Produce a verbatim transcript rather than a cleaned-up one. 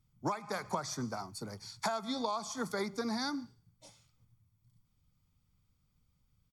Write that question down today. Have you lost your faith in him?